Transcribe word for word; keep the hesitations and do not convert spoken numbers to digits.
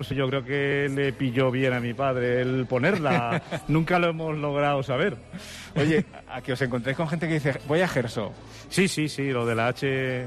Yo creo que le pilló bien a mi padre el ponerla. Nunca lo hemos logrado saber. Oye, a que os encontréis con gente que dice, voy a Gerso. Sí, sí, sí, lo de la H...